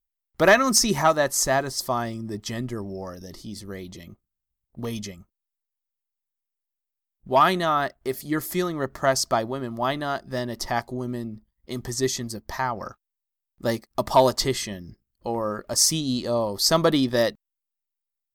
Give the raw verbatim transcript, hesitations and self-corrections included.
But I don't see how that's satisfying the gender war that he's raging, waging. Why not, if you're feeling repressed by women, why not then attack women in positions of power? Like a politician or a C E O, somebody that